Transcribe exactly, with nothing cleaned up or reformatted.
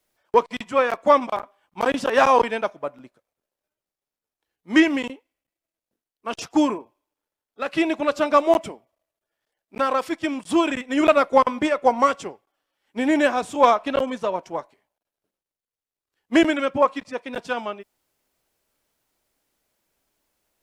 wakijua ya kwamba maisha yao inaenda kubadilika. Mimi nashukuru, lakini kuna changamoto. Na rafiki mzuri ni yule anakuambia kwa macho ni nini haswa kinaumiza watu wake. Mimi nimepewa kiti ya Kenya Chama.